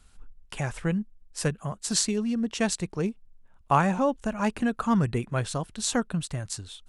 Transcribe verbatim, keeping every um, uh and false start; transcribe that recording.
"Catherine," said Aunt Cecilia majestically, "I hope that I can accommodate myself to circumstances.